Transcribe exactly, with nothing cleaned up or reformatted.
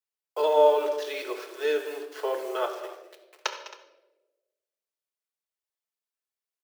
all three of them for nothing.